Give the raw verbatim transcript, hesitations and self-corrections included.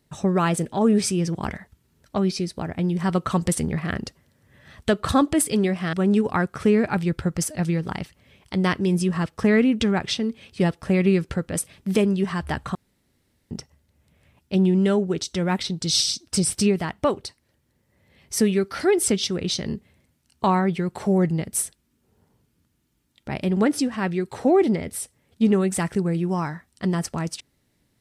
horizon, all you see is water. All you see is water, and you have a compass in your hand. The compass in your hand when you are clear of your purpose of your life, and that means you have clarity of direction, you have clarity of purpose, then you have that compass, and you know which direction to sh- to steer that boat. So your current situation are your coordinates, right? And once you have your coordinates, you know exactly where you are, and that's why it's